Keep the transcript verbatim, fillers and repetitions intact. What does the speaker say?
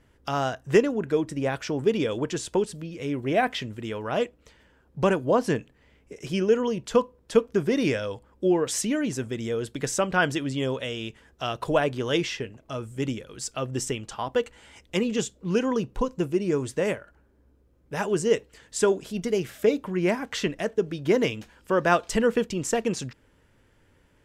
Uh, then it would go to the actual video, which is supposed to be a reaction video, right? But it wasn't. He literally took took the video or a series of videos, because sometimes it was, you know, a uh, coagulation of videos of the same topic, and he just literally put the videos there. That was it. So he did a fake reaction at the beginning for about ten or fifteen seconds.